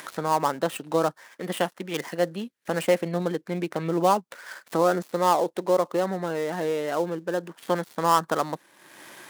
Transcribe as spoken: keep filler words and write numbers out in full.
صناعة ما عندكش تجارة أنت مش هتعرف تبيع الحاجات دي، فأنا شايف إن هما الاتنين بيكمّلوا بعض، سواء الصناعة أو التجارة قيمهم هي هيقوّم البلد، وخصوصًا الصناعة أنت لمّا